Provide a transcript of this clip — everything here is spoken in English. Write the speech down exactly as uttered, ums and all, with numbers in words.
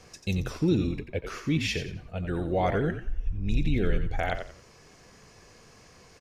include accretion underwater, meteor impact,